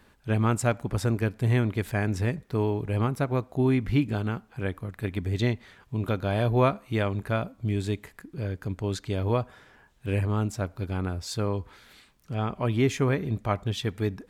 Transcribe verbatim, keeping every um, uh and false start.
रहमान साहब को पसंद करते हैं, उनके फ़ैन्स हैं, तो रहमान साहब का कोई भी गाना रिकॉर्ड करके भेजें, उनका गाया हुआ या उनका म्यूज़िक कंपोज़ किया हुआ रहमान साहब का गाना। सो so, uh, और ये शो है इन पार्टनरशिप विद